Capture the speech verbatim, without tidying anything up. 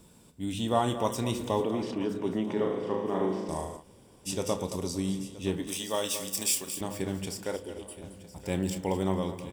Využívání placených cloudových služeb podniky rok od roku narůstá. Data potvrzují, že využívají víc než čtvrtina firem v České republice a téměř polovina velkých.